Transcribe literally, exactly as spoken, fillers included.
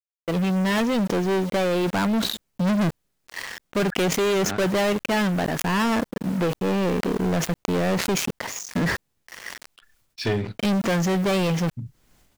del gimnasio, entonces de ahí vamos. Porque si sí, después de haber quedado embarazada, dejé las actividades físicas. Sí. Entonces de ahí eso